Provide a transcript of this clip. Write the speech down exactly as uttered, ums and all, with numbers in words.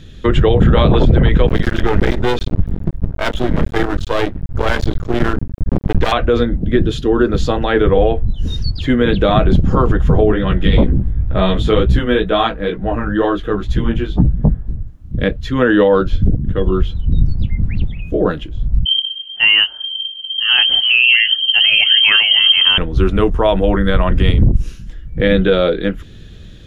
Coach at Ultradot listened to me a couple years ago and made this. Absolutely my favorite sight. Glass is clear. The dot doesn't get distorted in the sunlight at all. Two minute dot is perfect for holding on game. Um, so a two minute dot at one hundred yards covers two inches. At two hundred yards covers four inches. There's no problem holding that on game. And, uh, and